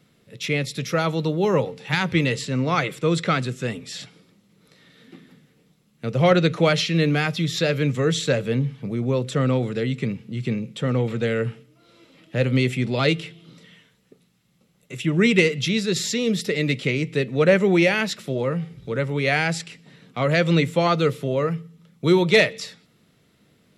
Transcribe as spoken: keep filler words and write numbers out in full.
a chance to travel the world, happiness in life, those kinds of things. Now, at the heart of the question in Matthew seven, verse seven, we will turn over there. You can, you can turn over there ahead of me if you'd like. If you read it, Jesus seems to indicate that whatever we ask for, whatever we ask our Heavenly Father for, we will get.